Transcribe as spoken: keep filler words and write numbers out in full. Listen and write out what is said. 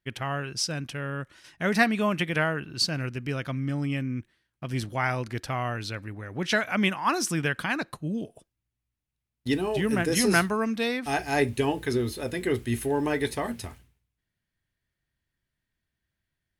Guitar Center. Every time you go into Guitar Center, there'd be like a million of these wild guitars everywhere, which are, I mean, honestly, they're kind of cool. You know, do you, rem- do you is, remember them, Dave? I, I don't, because it was, I think it was before my guitar time.